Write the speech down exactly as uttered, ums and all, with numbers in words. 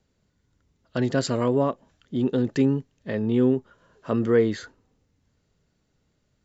Anita Sarawak Ying E Ding and Neil Humphreys